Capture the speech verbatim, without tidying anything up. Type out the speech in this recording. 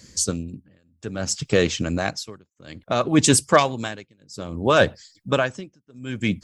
and domestication and that sort of thing, uh, which is problematic in its own way. But I think that the movie